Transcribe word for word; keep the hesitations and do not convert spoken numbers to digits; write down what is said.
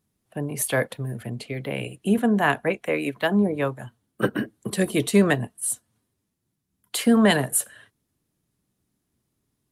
Then you start to move into your day. Even that right there, you've done your yoga. It took you two minutes. Two minutes.